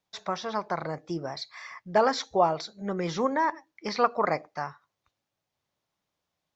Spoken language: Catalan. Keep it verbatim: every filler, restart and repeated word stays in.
respostes alternatives, de les quals només una és la correcta.